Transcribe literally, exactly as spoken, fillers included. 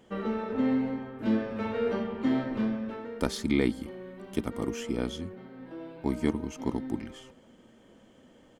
Τα συλλέγει και τα παρουσιάζει ο Γιώργος Κοροπούλης.